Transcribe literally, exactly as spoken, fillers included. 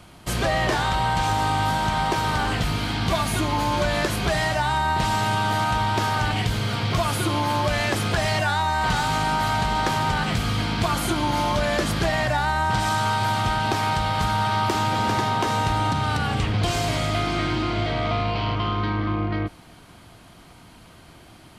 Esperar, posso esperar, posso esperar, posso esperar.